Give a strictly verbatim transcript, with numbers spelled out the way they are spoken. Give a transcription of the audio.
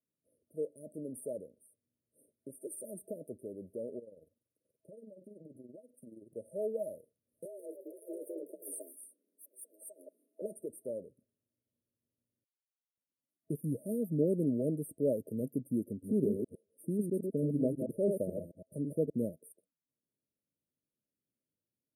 for abdomen settings. If this sounds complicated, don't worry. PowerMonkey will direct you the whole way. Let's get started. If you have more than one display connected to your computer, choose which one you'd like to profile and click Next.